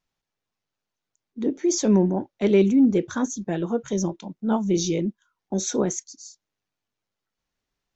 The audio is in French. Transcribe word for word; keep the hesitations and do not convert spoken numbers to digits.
Depuis ce moment, elle est l'une des principales représentantes norvégiennes en saut à ski.